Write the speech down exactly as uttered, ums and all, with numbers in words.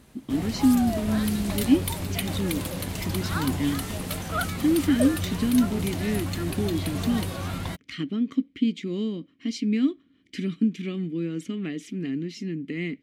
어르신분들이 자주 들으십니다. 항상 주전부리를 들고 오셔서 다방 커피 줘 하시며 드럼드럼 모여서 말씀 나누시는데